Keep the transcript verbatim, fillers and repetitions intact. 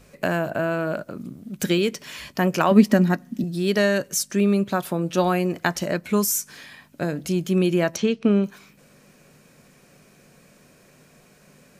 Äh, äh, dreht, dann glaube ich, dann hat jede Streaming-Plattform, Join, R T L Plus, äh, die, die Mediatheken,